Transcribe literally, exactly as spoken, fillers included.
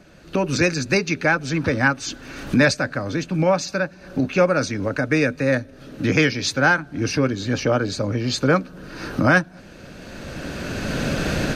Todos eles dedicados e empenhados nesta causa. Isto mostra o que é o Brasil. Acabei até de registrar, e os senhores e as senhoras estão registrando, não é?